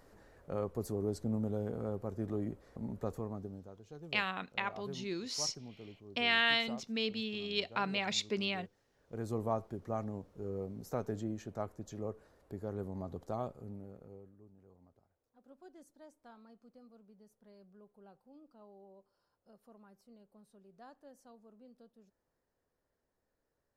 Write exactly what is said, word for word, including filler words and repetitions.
pot să vorbesc în numele partidului Platforma Demnitate. Um, apple juice and maybe a mash banana. Rezolvat pe planul strategiei și tacticilor pe care le vom adopta în lunile următoare. Apropo despre asta, mai putem vorbi despre blocul acum ca o formațiune consolidată sau vorbim totuși